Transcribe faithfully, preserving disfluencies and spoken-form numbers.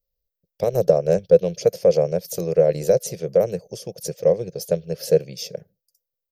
Pana dane będą przetwarzane w celu realizacji wybranych usług cyfrowych dostępnych w serwisie